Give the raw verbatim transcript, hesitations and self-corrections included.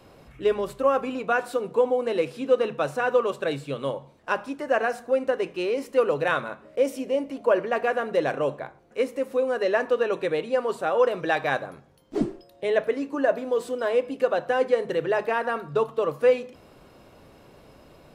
Le mostró a Billy Batson cómo un elegido del pasado los traicionó. Aquí te darás cuenta de que este holograma es idéntico al Black Adam de La Roca. Este fue un adelanto de lo que veríamos ahora en Black Adam. En la película vimos una épica batalla entre Black Adam, Doctor Fate